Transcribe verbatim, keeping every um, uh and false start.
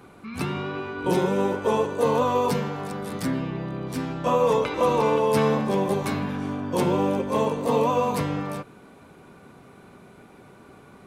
Oh, oh, oh. Oh, oh, oh. Oh, oh, oh.